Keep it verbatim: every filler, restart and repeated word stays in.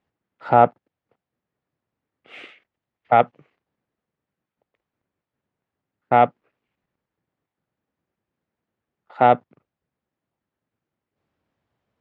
ครับ ครับ ครับ ครับ